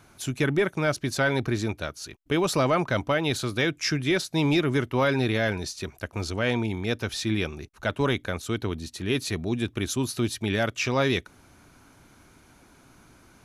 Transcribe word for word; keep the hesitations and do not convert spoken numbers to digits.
Цукерберг на специальной презентации. По его словам, компания создает чудесный мир виртуальной реальности, так называемой метавселенной, в которой к концу этого десятилетия будет присутствовать миллиард человек.